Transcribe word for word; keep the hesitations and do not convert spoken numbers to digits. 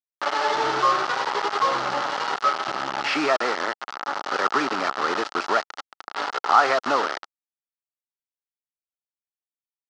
She had air, but her breathing apparatus was wrecked. I had no air.